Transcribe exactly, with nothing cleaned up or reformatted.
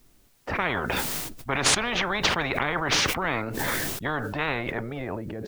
tired. But as soon as you reach for the Irish Spring, your day immediately gets